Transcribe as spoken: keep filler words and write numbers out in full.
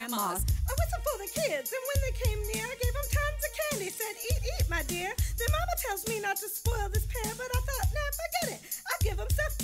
grandmas. I whistled for the kids, and when they came near, I gave them tons of candy, said, eat, eat, my dear. Then mama tells me not to spoil this pear, but I thought, nah, forget it. I'll give them stuff